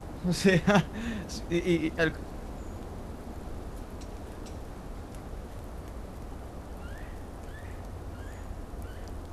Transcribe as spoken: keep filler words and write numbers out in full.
O sea, y, y el...